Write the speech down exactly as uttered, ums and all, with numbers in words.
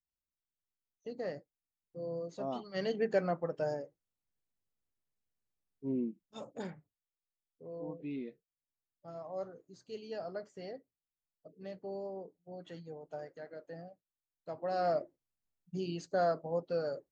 ठीक है, तो सब हाँ। चीज मैनेज भी करना पड़ता है। हम्म वो तो भी है। हाँ, और इसके लिए अलग से अपने को वो चाहिए होता है, क्या कहते हैं, कपड़ा भी इसका बहुत